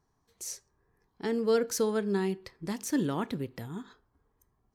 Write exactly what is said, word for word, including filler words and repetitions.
And works overnight. That's a lot, Vita.